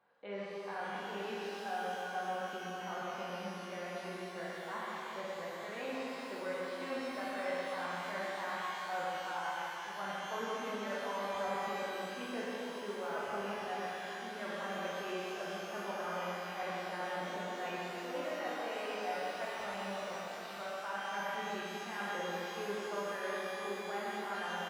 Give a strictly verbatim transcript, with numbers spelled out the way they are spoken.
is um, the age of some of the Palestinian Jewish were attacked just yesterday. There were two separate um, terror attacks of uh, one fourteen-year-old Palestinian student who uh, police them near one of the gates of the Temple Mount and down in the night. Later that day, a checkpoint at a class refugee camp, there were two soldiers who went on a